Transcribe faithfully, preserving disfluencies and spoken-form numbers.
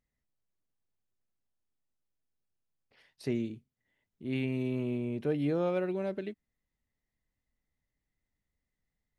Sí. ¿Y tú has ido a ver alguna película?